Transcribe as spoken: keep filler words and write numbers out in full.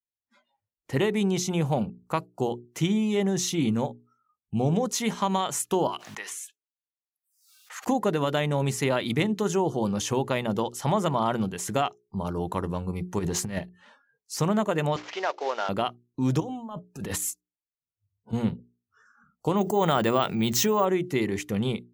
テレビ西日本（ティーエヌシー）の桃地浜ストアです。福岡で話題のお店やイベント情報の紹介など様々あるのですが、まあローカル番組っぽいですね。その中でも好きなコーナーがうどんマップです。うん。このコーナーでは道を歩いている人に